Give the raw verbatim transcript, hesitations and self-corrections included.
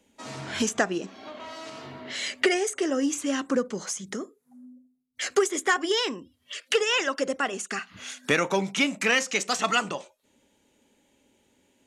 Está bien. ¿Crees que lo hice a propósito? Pues está bien. Cree lo que te parezca. ¿Pero con quién crees que estás hablando?